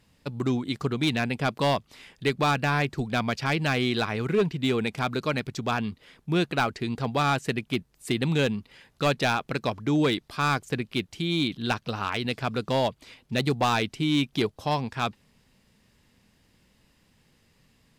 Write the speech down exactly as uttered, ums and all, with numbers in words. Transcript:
Blue Economy นั้นนะครับก็เรียกว่าได้ถูกนำมาใช้ในหลายเรื่องทีเดียวนะครับแล้วก็ในปัจจุบันเมื่อกล่าวถึงคำว่าเศรษฐกิจสีน้ำเงินก็จะประกอบด้วยภาคเศรษฐกิจที่หลากหลายนะครับแล้วก็นโยบายที่เกี่ยวข้องครับ